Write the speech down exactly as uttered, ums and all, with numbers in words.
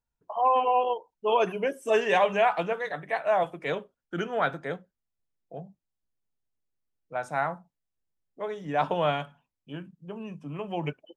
Ô, tôi là như Messi, ông nhớ ông nhớ cái cảnh cắt đó không? Tôi kiểu tôi đứng ở ngoài tôi kiểu ủa là sao, có cái gì đâu mà kiểu, giống như tụi nó vô địch.